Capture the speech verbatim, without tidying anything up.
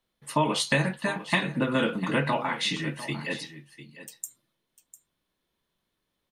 Folle sterkte en der wurde in gruttel aksjes útfierd.